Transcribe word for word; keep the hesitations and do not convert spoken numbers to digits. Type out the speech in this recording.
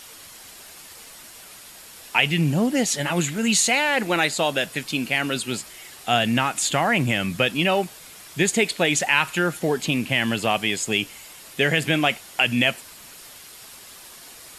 I didn't know this, and I was really sad when I saw that fifteen Cameras was uh, not starring him. But, you know, this takes place after fourteen Cameras, obviously. There has been, like, a Netflix...